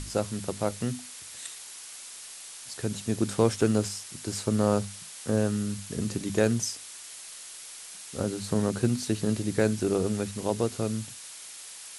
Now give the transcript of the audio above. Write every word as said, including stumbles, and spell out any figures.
Sachen verpacken. Das könnte ich mir gut vorstellen, dass das von einer ähm, Intelligenz, also so einer künstlichen Intelligenz oder irgendwelchen Robotern